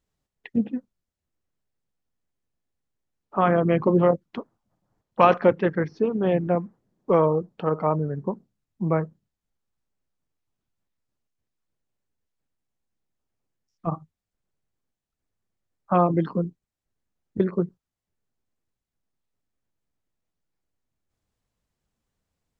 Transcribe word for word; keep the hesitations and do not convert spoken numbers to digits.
ठीक है। हाँ यार, मेरे को भी थोड़ा तो बात करते हैं फिर से, मैं ना अ, थोड़ा काम है मेरे को। बाय। हाँ। हाँ बिल्कुल। बिल्कुल।